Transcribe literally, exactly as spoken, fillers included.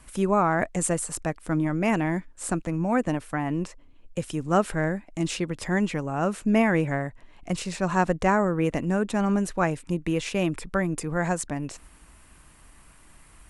If you are, as I suspect from your manner, something more than a friend, if you love her, and she returns your love, marry her, and she shall have a dowry that no gentleman's wife need be ashamed to bring to her husband.